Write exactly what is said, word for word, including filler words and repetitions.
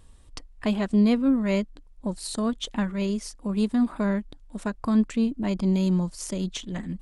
I have never read of such a race or even heard of a country by the name of Sageland.